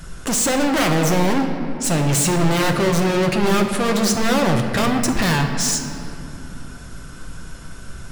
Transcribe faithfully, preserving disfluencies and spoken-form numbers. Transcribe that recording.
The seven brothers, eh? So you see the miracles you were looking out for just now have come to pass.